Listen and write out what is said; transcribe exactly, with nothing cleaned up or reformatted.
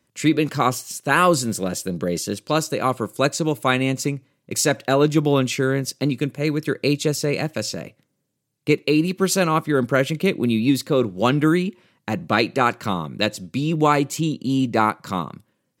Treatment costs thousands less than braces, plus they offer flexible financing, accept eligible insurance, and you can pay with your H S A F S A. Get eighty percent off your impression kit when you use code WONDERY at byte dot com. That's B Y T E dot com.